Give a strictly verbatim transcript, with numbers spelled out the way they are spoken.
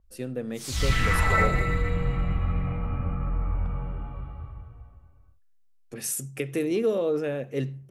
de México los corrompen. Pues, ¿qué te digo? O sea, el